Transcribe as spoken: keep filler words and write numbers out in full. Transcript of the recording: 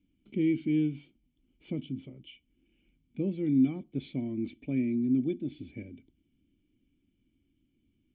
case is such and such. Those are not the songs playing in the witness's head.